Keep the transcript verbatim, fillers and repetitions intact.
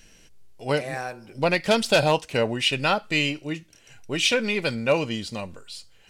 When, and when it comes to healthcare, we should not be we we shouldn't even know these numbers